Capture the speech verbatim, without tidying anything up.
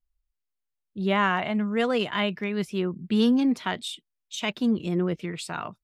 Yeah. And really, I agree with you. Being in touch, checking in with yourself.